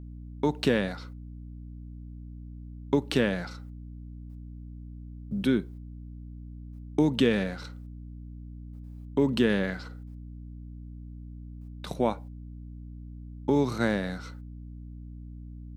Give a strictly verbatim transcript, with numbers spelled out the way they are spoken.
Au Caire. Au Caire. deux. Au Guerre. Au Guerre. trois. Horaire.